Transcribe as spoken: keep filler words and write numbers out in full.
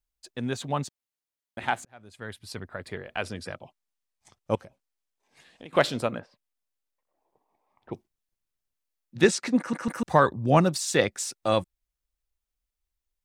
in this one, it has to have this very specific criteria as an example. Okay. Any questions on this? Cool. This concludes part one of six of